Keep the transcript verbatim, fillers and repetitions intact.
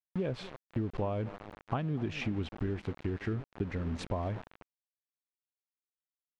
Yes, he replied. I knew that she was Birte Kircher, the German spy.